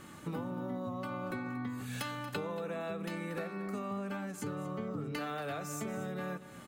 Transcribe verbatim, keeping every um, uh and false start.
amor, por abrir el corazón a la sana.